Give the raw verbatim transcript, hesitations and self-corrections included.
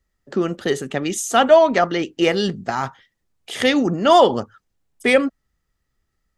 kundpriset kan vissa dagar bli elva kronor.